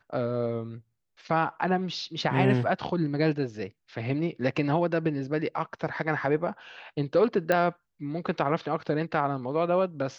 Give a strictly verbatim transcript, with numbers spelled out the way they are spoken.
أم، فانا مش مش عارف امم. ادخل المجال ده ازاي، فاهمني؟ لكن هو ده بالنسبه لي اكتر حاجه انا حاببها. انت قلت ده، ممكن تعرفني اكتر انت على الموضوع دوت؟